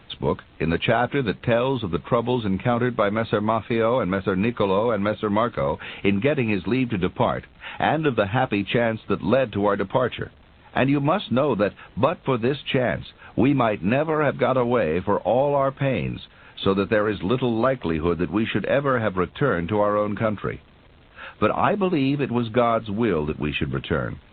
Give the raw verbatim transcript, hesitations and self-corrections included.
book, in the chapter that tells of the troubles encountered by Messer Maffeo and Messer Niccolo and Messer Marco in getting his leave to depart, and of the happy chance that led to our departure. And you must know that, but for this chance, we might never have got away for all our pains, so that there is little likelihood that we should ever have returned to our own country. But I believe it was God's will that we should return,